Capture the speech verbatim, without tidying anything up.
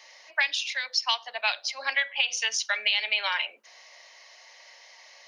French troops halted about two hundred paces from the enemy line.